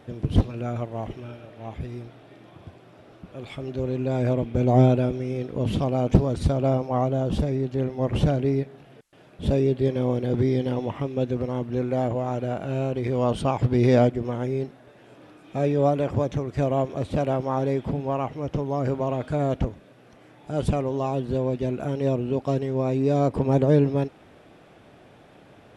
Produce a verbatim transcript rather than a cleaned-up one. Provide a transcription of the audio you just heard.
بسم الله الرحمن الرحيم. الحمد لله رب العالمين، والصلاة والسلام على سيد المرسلين سيدنا ونبينا محمد بن عبد الله وعلى آله وصحبه أجمعين. أيها الإخوة الكرام، السلام عليكم ورحمة الله وبركاته. أسأل الله عز وجل أن يرزقني وإياكم العلم